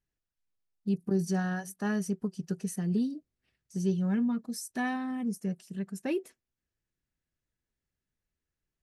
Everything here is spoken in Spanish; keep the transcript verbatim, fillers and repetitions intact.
Y pues ya hasta hace poquito que salí, entonces dije, bueno, me voy a acostar, estoy aquí recostadita.